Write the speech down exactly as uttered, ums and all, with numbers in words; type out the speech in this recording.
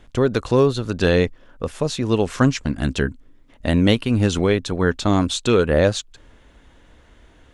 Toward the close of the day, a fussy little Frenchman entered, and making his way to where Tom stood, asked,